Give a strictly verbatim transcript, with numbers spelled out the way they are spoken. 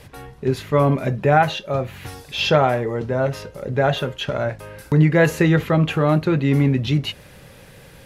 is from A Dash of Shy, or a dash, a dash of Chai. When you guys say you're from Toronto, do you mean the G T?